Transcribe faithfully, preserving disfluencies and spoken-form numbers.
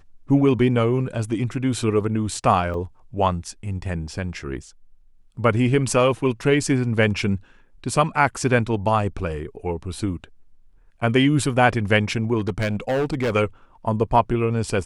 who will be known as the introducer of a new style once in ten centuries. But he himself will trace his invention to some accidental byplay or pursuit, and the use of that invention will depend altogether on the popular necessity